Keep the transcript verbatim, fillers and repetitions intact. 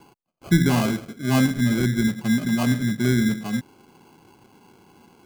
Two guys, one in a red uniform and one in a blue uniform.